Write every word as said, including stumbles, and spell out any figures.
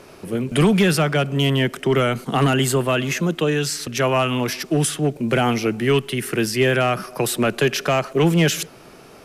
Drugie zagadnienie, które analizowaliśmy, to jest działalność usług w branży beauty, fryzjerach, kosmetyczkach, również w